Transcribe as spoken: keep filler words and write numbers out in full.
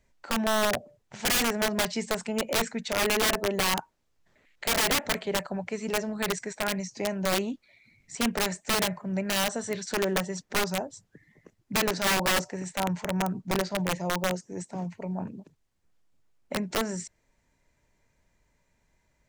como frases más machistas que he escuchado a lo largo de la carrera, porque era como que si las mujeres que estaban estudiando ahí siempre estuvieran condenadas a ser solo las esposas de los abogados que se estaban formando, de los hombres abogados que se estaban formando. Entonces,